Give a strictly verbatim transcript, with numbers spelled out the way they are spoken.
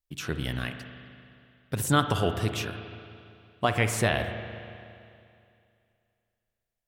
a trivia night. But it's not the whole picture. Like I said,